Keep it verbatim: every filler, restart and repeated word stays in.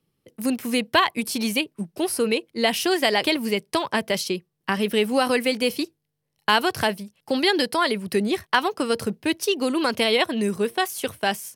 Vous ne pouvez pas utiliser ou consommer la chose à laquelle vous êtes tant attaché. Arriverez-vous à relever le défi ? À votre avis, combien de temps allez-vous tenir avant que votre petit Gollum intérieur ne refasse surface ?